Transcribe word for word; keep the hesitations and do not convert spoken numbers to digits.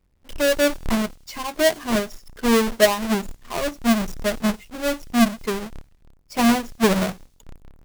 located at Chabot House School, where his house minister introduced him to Charles Wheeler.